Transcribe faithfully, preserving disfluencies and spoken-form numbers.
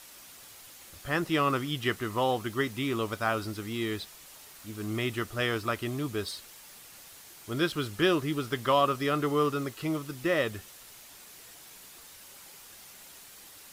The pantheon of Egypt evolved a great deal over thousands of years, even major players like Anubis. When this was built, he was the god of the underworld and the king of the dead.